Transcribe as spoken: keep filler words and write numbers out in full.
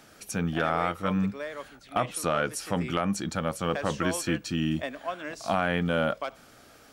Jahren abseits vom Glanz internationaler Publicity eine